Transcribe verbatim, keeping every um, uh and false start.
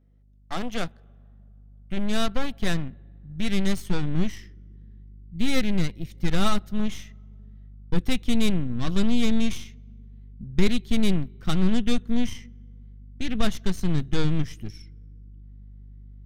Ancak dünyadayken birine sövmüş, diğerine iftira atmış, ötekinin malını yemiş, berikinin kanını dökmüş, bir başkasını dövmüştür.